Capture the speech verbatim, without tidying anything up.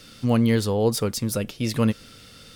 one years old, so it seems like he's going to